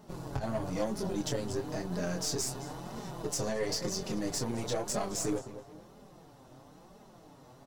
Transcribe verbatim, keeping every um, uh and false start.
I don't know, he owns it, but he trains it, and uh, it's just, it's hilarious because you can make so many jokes, obviously, with